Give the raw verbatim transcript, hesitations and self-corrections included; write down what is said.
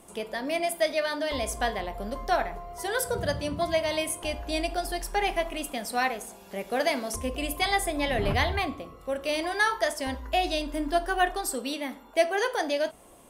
que también está llevando en la espalda a la conductora, son los contratiempos legales que tiene con su expareja Cristian Suárez. Recordemos que Cristian la señaló legalmente, porque en una ocasión ella intentó acabar con su vida. De acuerdo con Diego,